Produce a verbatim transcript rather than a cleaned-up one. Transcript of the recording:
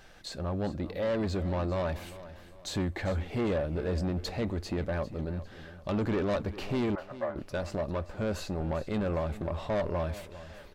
And I want the areas of my life to cohere, that there's an integrity about them. And I look at it like the keel. That's like my personal, my inner life, my heart life.